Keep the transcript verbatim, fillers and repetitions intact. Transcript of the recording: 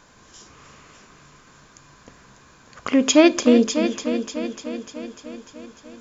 включай третий